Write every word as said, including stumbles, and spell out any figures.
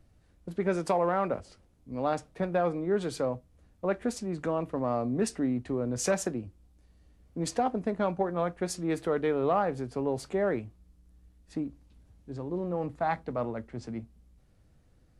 That's because it's all around us. In the last ten thousand years or so, electricity's gone from a mystery to a necessity. When you stop and think how important electricity is to our daily lives, it's a little scary. See, there's a little known fact about electricity.